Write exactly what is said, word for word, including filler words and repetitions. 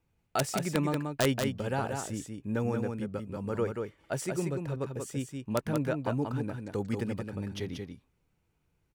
ꯑꯁꯤꯒꯤꯗꯃꯛ ꯑꯩꯒꯤ ꯚꯔꯥ ꯑꯁꯤ ꯅꯉꯣꯟꯗ ꯄꯤꯕ ꯉꯝꯃꯔꯣꯏ꯫ ꯑꯁꯤꯒꯨꯝꯕ ꯊꯕꯛ ꯑꯁꯤ ꯃꯊꯪꯗ ꯑꯃꯨꯛ ꯍꯟꯅ ꯇꯧꯕꯤꯗꯅꯕ ꯈꯪꯍꯟꯖꯔꯤ꯫